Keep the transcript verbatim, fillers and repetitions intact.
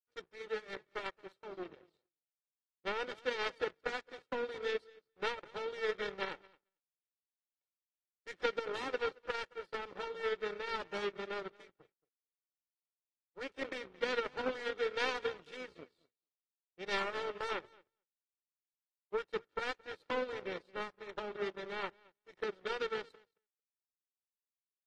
to be there and practice holiness. Now understand, I said practice holiness, not holier than thou. Because a lot of us practice I'm holier than thou better than other people. We can be better holier than thou than Jesus in our own mind. We're to practice holiness, not be holier than thou, because none of us